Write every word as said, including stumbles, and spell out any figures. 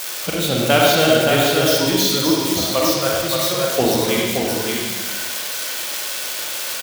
Presentar-se des de sol·licituds per personatges o